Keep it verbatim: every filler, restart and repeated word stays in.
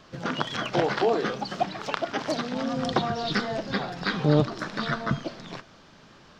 O, boję. No.